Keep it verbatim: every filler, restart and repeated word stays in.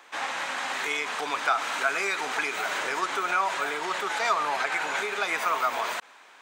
eh, como está. La ley hay que cumplirla. Le guste o no, le guste a usted o no, hay que cumplirla y eso es lo que vamos a hacer.